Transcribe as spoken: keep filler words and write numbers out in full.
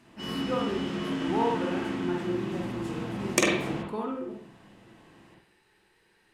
Obra, mayoría con